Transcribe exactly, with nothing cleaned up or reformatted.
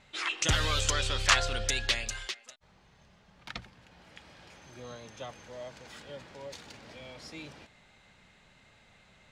Drive Rolls Royce real fast with a big bang. Getting ready to drop her off at the airport. Y'all see.